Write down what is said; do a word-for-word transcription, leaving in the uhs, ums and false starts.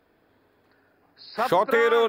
সতেরো